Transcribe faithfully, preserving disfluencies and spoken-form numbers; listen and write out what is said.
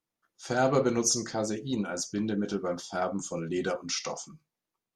Färber benutzen Casein als Bindemittel beim Färben von Leder und Stoffen.